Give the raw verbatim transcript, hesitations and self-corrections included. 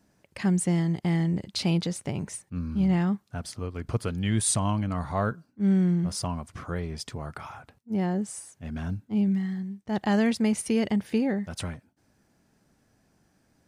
comes in and changes things, mm, you know? Absolutely. Puts a new song in our heart, mm. a song of praise to our God. Yes. Amen. Amen. That others may see it and fear. That's right.